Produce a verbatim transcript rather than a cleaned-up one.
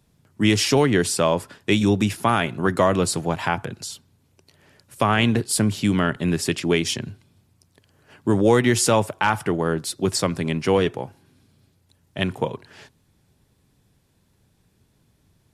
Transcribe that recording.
Reassure yourself that you will be fine regardless of what happens. Find some humor in the situation. Reward yourself afterwards with something enjoyable." End quote.